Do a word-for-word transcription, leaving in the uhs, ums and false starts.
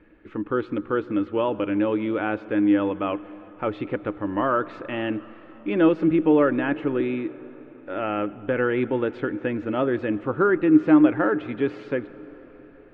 from person to person as well, but I know you asked Danielle about how she kept up her marks, and you know, some people are naturally uh, better able at certain things than others, and for her it didn't sound that hard. She just said,